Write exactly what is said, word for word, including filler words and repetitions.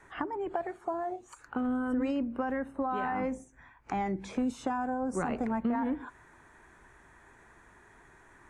how many butterflies? Um, Three butterflies yeah. and two shadows, right. something like mm-hmm. that.